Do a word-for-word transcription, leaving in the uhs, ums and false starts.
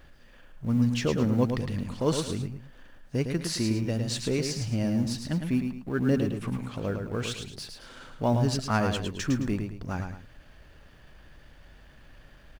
When the children looked at him closely, they could see that his face and hands and feet were knitted from colored worsteds, while his eyes were two big black